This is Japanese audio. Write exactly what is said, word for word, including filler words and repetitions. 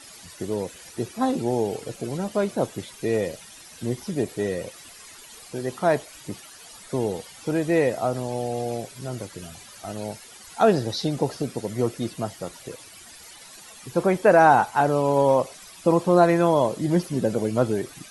ですけど、で、最後、やっぱお腹痛くして、熱出て、それで帰ってきと、それで、あのー、なんだっけな、あの、あるじゃないですか、申告するとこ病気しましたって。そこ行ったら、あのー、その隣の医務室みたいなところにまず